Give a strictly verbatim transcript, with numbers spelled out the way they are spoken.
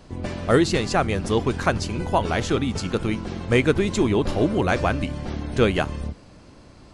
而线下面则会看情况来设立几个堆，每个堆就由头目来管理。这样，